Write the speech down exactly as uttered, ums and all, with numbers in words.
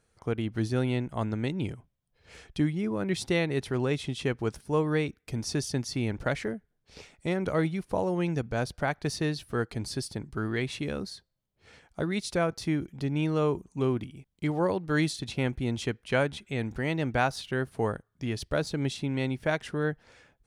Chocolate-y Brazilian on the menu. Do you understand its relationship with flow rate, consistency, and pressure? And are you following the best practices for consistent brew ratios? I reached out to Danilo Lodi, a World Barista Championship judge and brand ambassador for the espresso machine manufacturer